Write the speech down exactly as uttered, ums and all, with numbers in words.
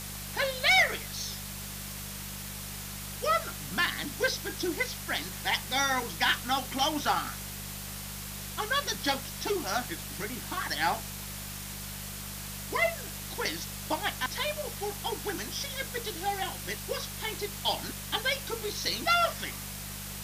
Hilarious. One man whispered to his friend, "That girl's got no clothes on." Another joked to her, "It's pretty hot out." When quizzed by a table full of women, she admitted her outfit was painted on and they could be seen laughing.